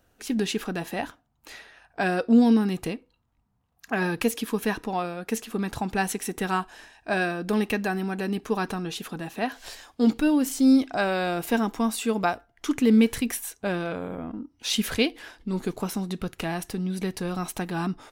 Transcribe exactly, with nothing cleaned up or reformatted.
de chiffre d'affaires, euh, où on en était, euh, qu'est-ce qu'il faut faire pour, euh, qu'est-ce qu'il faut mettre en place, et cetera euh, dans les quatre derniers mois de l'année pour atteindre le chiffre d'affaires. On peut aussi euh, faire un point sur bah, toutes les métriques euh, chiffrées, donc croissance du podcast, newsletter, Instagram,